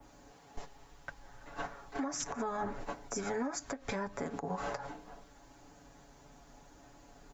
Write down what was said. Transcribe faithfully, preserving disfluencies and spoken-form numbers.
москва девяносто пятый год